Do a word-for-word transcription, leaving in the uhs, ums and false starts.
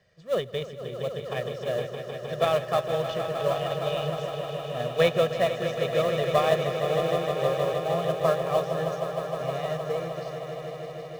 It's really basically what the title says. It's about a couple, Chip and Joanna Gaines, in Waco, Texas. They go and they buy these old, falling apart houses, and they just